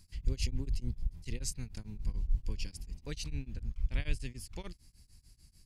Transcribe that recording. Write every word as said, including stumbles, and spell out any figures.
и очень будет интересно там поучаствовать. Очень нравится вид спорта.